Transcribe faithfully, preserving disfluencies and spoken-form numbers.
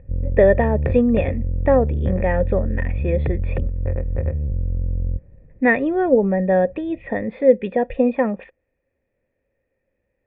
得到今年到底应该要做哪些事情。那因为我们的第一层是比较偏向